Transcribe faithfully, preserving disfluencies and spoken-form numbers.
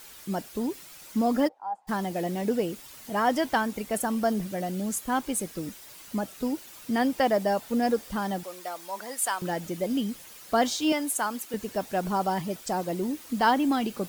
ಮತ್ತು ಮೊಘಲ್ ಆಸ್ಥಾನಗಳ ನಡುವೆ ರಾಜತಾಂತ್ರಿಕ ಸಂಬಂಧಗಳನ್ನು ಸ್ಥಾಪಿಸಿತು ಮತ್ತು ನಂತರದ ಪುನರುತ್ಥಾನಗೊಂಡ ಮೊಘಲ್ ಸಾಮ್ರಾಜ್ಯದಲ್ಲಿ ಪರ್ಷಿಯನ್ ಸಾಂಸ್ಕೃತಿಕ ಪ್ರಭಾವ ಹೆಚ್ಚಾಗಲು ದಾರಿ ಮಾಡಿಕೊಟ್ಟಿತು.